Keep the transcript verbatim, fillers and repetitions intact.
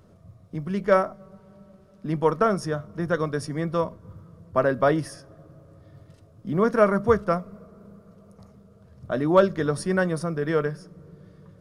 implica la importancia de este acontecimiento para el país. Y nuestra respuesta, al igual que los cien años anteriores,